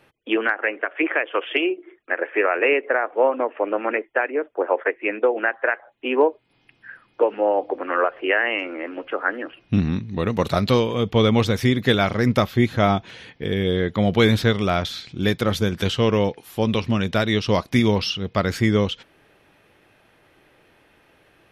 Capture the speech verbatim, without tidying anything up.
y una renta fija, eso sí, me refiero a letras, bonos, fondos monetarios, pues ofreciendo un atractivo como como nos lo hacía en, en muchos años. Uh-huh. Bueno, por tanto, podemos decir que la renta fija, eh, como pueden ser las letras del Tesoro, fondos monetarios o activos parecidos,